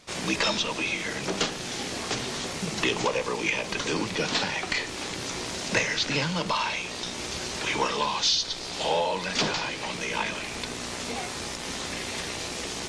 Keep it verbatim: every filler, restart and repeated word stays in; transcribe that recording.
We comes over here, did whatever we had to do, and got back. There's the alibi. We were lost all that time on the island.